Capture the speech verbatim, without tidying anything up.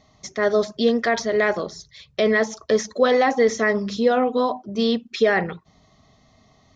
arrestados y encarcelados en las escuelas de San Giorgio di Piano.